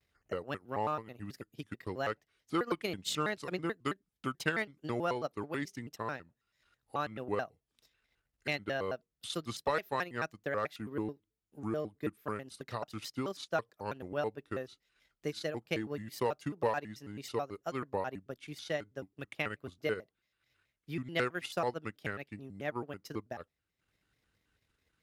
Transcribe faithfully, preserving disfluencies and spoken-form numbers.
that went wrong, and he was he could collect. So they're looking at insurance. I mean, they're they're, they're tearing Noel up. They're wasting time on Noel. And uh, so, despite finding out that they're actually real, real good friends, the cops are still stuck on Noel because they said, "Okay, well, you saw two bodies, and you saw the other body, but you said the mechanic was dead. You never saw the mechanic, and you never went to the back."